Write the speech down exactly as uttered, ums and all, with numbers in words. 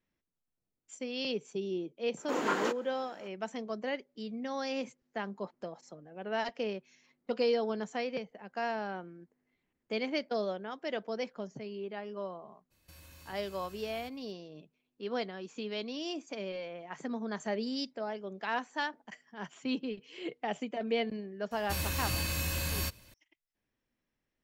Sí, sí, eso seguro, eh, vas a encontrar y no es tan costoso. La verdad que yo que he ido a Buenos Aires, acá, mm, tenés de todo, ¿no? Pero podés conseguir algo algo bien y y bueno, y si venís, eh, hacemos un asadito, algo en casa, así así también los agasajamos.